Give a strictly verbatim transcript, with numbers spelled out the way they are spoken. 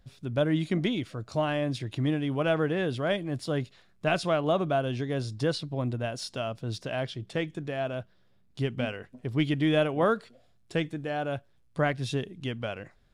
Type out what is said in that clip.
the better you can be for clients, your community, whatever it is, right? And it's like, that's what I love about it is your guys' discipline to that stuff is to actually take the data, get better. If we could do that at work, take the data, practice it, get better.